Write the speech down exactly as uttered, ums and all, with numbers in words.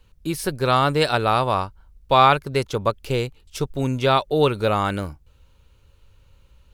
इस ग्रांऽ दे अलावा पार्क दे चबक्खै छपुंजा होर ग्रांऽ न।